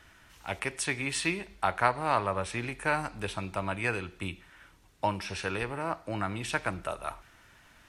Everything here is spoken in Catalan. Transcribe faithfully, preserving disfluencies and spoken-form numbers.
Aquest seguici acaba a la Basílica de Santa Maria del Pi, on se celebra una missa cantada.